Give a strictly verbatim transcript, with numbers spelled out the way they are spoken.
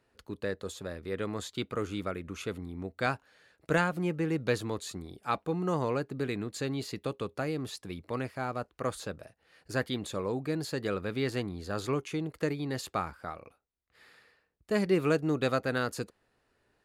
ku této své vědomosti prožívali duševní muka, právně byli bezmocní a po mnoho let byli nuceni si toto tajemství ponechávat pro sebe, zatímco Logan seděl ve vězení za zločin, který nespáchal. Tehdy v lednu devatenáct set